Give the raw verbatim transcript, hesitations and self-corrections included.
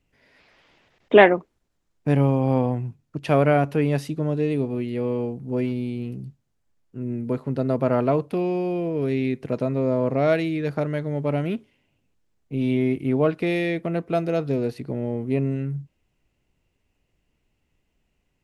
Claro. Pero, pucha, ahora estoy así como te digo, pues yo voy, mm, voy juntando para el auto y tratando de ahorrar y dejarme como para mí. Y igual que con el plan de las deudas, así como bien,